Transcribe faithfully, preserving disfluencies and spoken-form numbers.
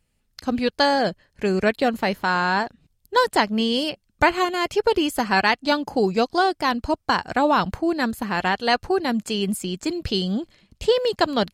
คอมพิวเตอร์หรือรถยนต์ไฟฟ้านอกจากนี้ประธานาธิบดีสหรัฐยังขู่ยกเลิกการพบปะระหว่างผู้นำสหรัฐและผู้นำจีนสีจิ้นผิงที่มีกำหนด